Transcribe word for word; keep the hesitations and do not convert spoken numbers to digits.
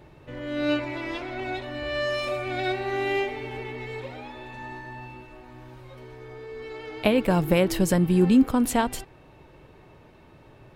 Elgar wählt für sein Violinkonzert